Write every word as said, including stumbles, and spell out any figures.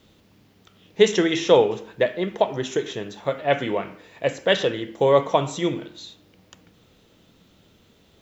History shows that import restrictions hurt everyone, especially poorer consumers.